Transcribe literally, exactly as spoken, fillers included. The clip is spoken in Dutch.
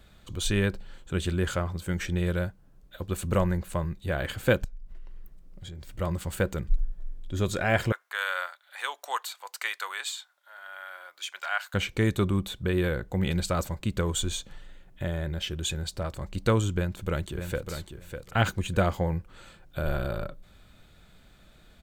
gebaseerd, zodat je lichaam gaat functioneren op de verbranding van je eigen vet. Dus in het verbranden van vetten. Dus dat is eigenlijk uh, heel kort wat keto is. Uh, dus je bent eigenlijk, als je keto doet, ben je, kom je in een staat van ketosis. En als je dus in een staat van ketosis bent, verbrand je vet. Verbrand je vet. Eigenlijk moet je daar gewoon uh,